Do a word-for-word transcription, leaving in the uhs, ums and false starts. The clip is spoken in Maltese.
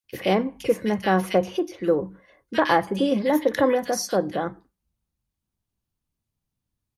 Ifhem kif meta fetħitlu baqgħet dieħla fil-kamra tas-sodda.